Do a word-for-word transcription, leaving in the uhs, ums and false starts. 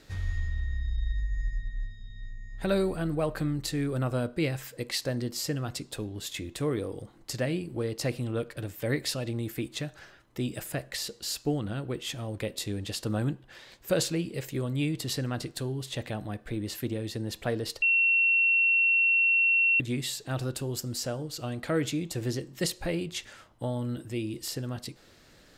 Hello and welcome to another B F Extended Cinematic Tools tutorial. Today we're taking a look at a very exciting new feature, the Effects Spawner, which I'll get to in just a moment. Firstly, if you're new to Cinematic Tools, check out my previous videos in this playlist. Good use out of the tools themselves, I encourage you to visit this page on the Cinematic